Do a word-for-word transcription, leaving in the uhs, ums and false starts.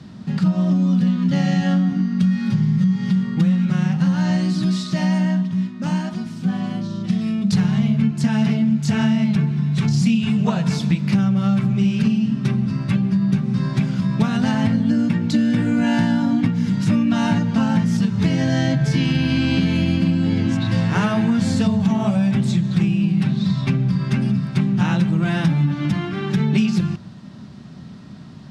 cold and damp, when my eyes were stabbed by the flash. Time, time, time to see what's become of me. While I looked around for my possibilities, I was so hard to please. I look around, leaves a